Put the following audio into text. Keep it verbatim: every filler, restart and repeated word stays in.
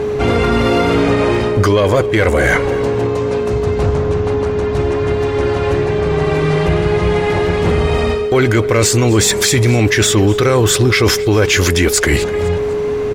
Глава первая. Ольга проснулась в седьмом часу утра, услышав плач в детской.